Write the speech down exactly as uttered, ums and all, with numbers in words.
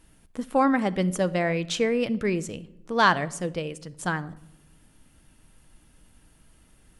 The former had been so very cheery and breezy, the latter so dazed and silent.